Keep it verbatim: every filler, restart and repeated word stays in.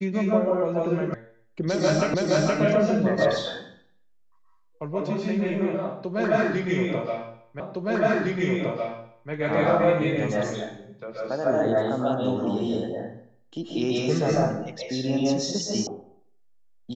चीज में positive mind कि मैं मैं हंड्रेड परसेंट बेस्ट हूं और वो चीज नहीं हुई ना तो मैं रेडी नहीं होता मैं तो मैं रेडी नहीं होता मैं कहता था मैं ये बेस्ट हूं। पता है लाइफ का मेन रूल यही है कि एज के साथ एक्सपीरियंस से सीखो।